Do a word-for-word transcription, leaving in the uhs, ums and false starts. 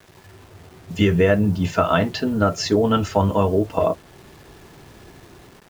Wir werden die Vereinten Nationen von Europa.